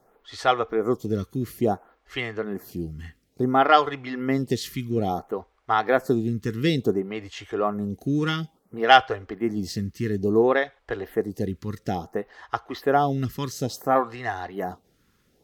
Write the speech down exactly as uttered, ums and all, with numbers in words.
Si salva per il rotto della cuffia finendo nel fiume. Rimarrà orribilmente sfigurato, ma grazie ad un intervento dei medici che lo hanno in cura, mirato a impedirgli di sentire dolore per le ferite riportate, acquisterà una forza straordinaria.